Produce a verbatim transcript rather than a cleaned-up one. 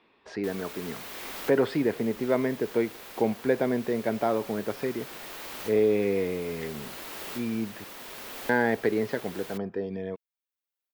sí, de mi opinión. Pero sí, definitivamente estoy completamente encantado con esta serie. Eh, y una experiencia completamente inenarrable.